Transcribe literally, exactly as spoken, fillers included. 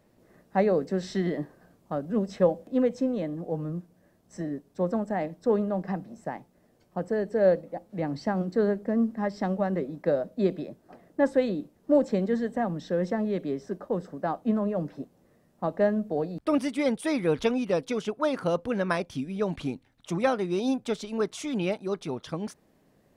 还有就是呃入秋，因为今年我们只着重在做运动看比赛，好，这这两两项就是跟它相关的一个业别。那所以目前就是在我们十二项业别是扣除到运动用品，好跟博弈。动资券最惹争议的就是为何不能买体育用品，主要的原因就是因为去年有九成。